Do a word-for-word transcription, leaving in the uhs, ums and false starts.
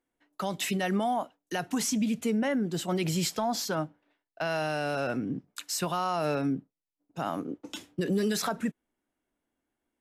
quand finalement la possibilité même de son existence euh, sera, euh, enfin, ne, ne sera plus